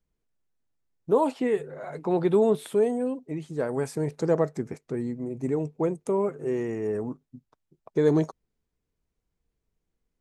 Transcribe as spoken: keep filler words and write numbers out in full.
No, es que ah, como que tuve un sueño y dije, ya, voy a hacer una historia a partir de esto. Y me tiré un cuento, eh, un- quedé muy